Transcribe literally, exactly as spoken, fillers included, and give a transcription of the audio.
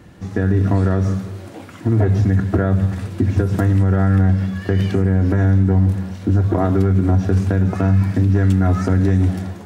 Chceli oraz wiecznych praw i przesłań moralne, te, które będą zapadły w nasze serca, będziemy na co dzień